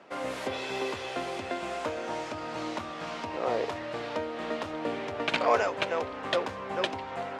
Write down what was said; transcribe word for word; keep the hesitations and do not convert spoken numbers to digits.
Alright. Oh no, no, no, no.